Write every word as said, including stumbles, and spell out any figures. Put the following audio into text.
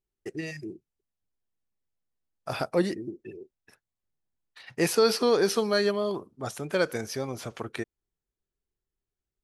Eh, ajá, oye, eso, eso, eso me ha llamado bastante la atención, o sea, porque